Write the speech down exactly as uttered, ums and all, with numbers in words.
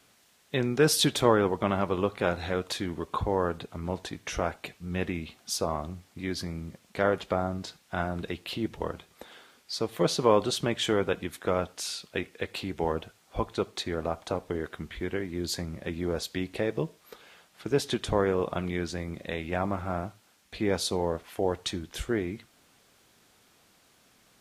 In this tutorial we're going to have a look at how to record a multi-track MIDI song using GarageBand and a keyboard. So first of all, just make sure that you've got a, a keyboard hooked up to your laptop or your computer using a U S B cable. For this tutorial I'm using a Yamaha P S R four two three,